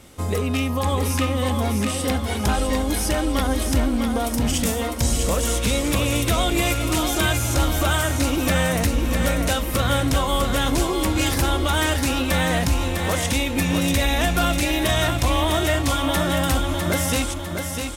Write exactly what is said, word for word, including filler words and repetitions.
لیلی واسه همیشه عروس مجنون بموشه. کاش که میاد یک روز از سفر بیه، یک دفعه ناگهون بی خبر بیه. کاش که بیه ببینه حال منه.